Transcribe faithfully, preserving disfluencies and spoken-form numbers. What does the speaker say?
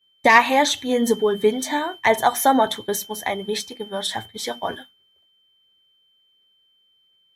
Daher spielen sowohl Winter- als auch Sommertourismus eine wichtige wirtschaftliche Rolle.